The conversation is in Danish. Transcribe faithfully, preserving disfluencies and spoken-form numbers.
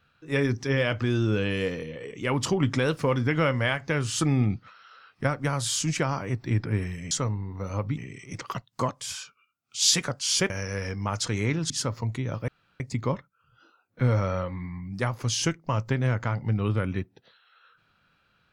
Jeg, det er blevet, øh, jeg er utrolig glad for det. Det kan jeg mærke. Der er sådan, jeg, jeg synes, jeg har et, et, øh, som har et ret godt, sikkert sæt af materiale, som fungerer rigtig, rigtig godt. Øh, jeg har forsøgt mig den her gang med noget, der er lidt